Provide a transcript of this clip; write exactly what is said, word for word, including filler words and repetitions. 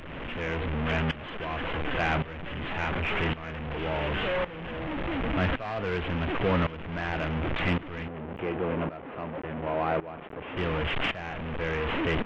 chairs and random swaths of fabric and tapestry lining the walls. My father is in the corner with Madame, tinkering and giggling about something, while I watch the Sheilers chat in various states